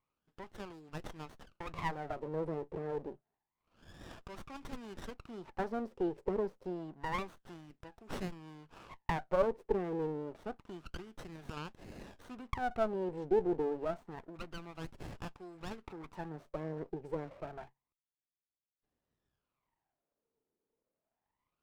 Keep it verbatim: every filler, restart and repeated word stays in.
po celú večnosť odhaľovať nové pravdy. Po skončení všetkých pozemských starostí, bolestí, pokúšení a po odstránení všetkých príčin zla si vykúpaní vždy budú jasne uvedomovať, akú veľkú cenu stála ich záchrana.